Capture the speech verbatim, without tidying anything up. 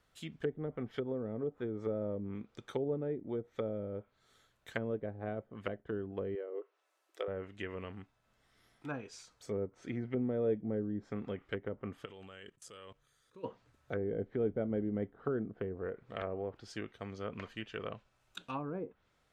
keep picking up and fiddling around with is um, the Colanite with uh, kind of like a half vector layout that I've given him. Nice. So that's he's been my like my recent like pick up and fiddle night. So cool. I, I feel like that might be my current favorite. Uh, we'll have to see what comes out in the future though. All right.